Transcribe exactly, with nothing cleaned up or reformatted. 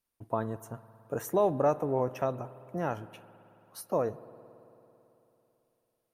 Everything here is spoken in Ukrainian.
— Паніце, прислав братового чада, княжича, Остоя.